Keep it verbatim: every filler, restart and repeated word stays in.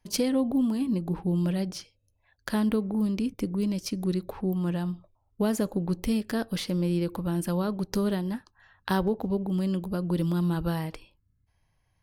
Omuceeri ogumwe niguhuumura gye kandi ogundi tigwine eki gurikuhuumuramu. Waaza kuguteeka oshemereire kubanza waagutoorana ahabw'okuba ogumwe niguba gurimu amabaare.